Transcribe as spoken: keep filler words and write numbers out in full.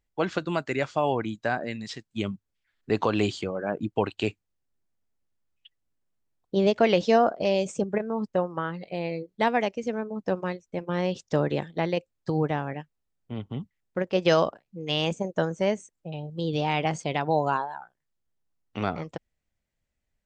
¿Cuál fue tu materia favorita en ese tiempo de colegio, ¿verdad? ¿Y por qué? Y de colegio eh, siempre me gustó más, eh, la verdad que siempre me gustó más el tema de historia, la lectura, ¿verdad? Ujú. Porque yo en ese entonces eh, mi idea era ser abogada, ¿verdad? Ah,